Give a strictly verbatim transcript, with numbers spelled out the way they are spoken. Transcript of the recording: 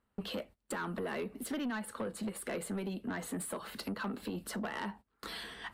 it down below. It's really nice quality viscose and really nice and soft and comfy to wear.